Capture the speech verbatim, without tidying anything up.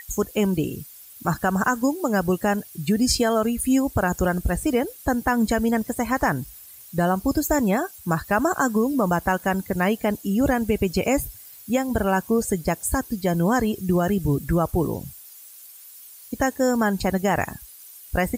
Mahfud M D. Mahkamah Agung mengabulkan judicial review peraturan Presiden tentang jaminan kesehatan. Dalam putusannya, Mahkamah Agung membatalkan kenaikan iuran B P J S yang berlaku sejak satu Januari dua ribu dua puluh. Kita ke mancanegara. Presiden